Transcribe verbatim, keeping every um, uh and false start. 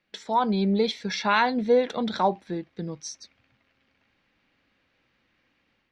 Vornehmlich für Schalenwild und Raubwild benutzt.